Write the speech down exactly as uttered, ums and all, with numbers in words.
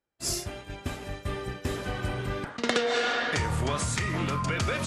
Et voici le bébé